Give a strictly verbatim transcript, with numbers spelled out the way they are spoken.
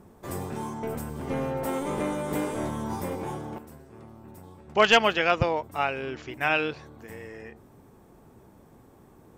Pues ya hemos llegado al final de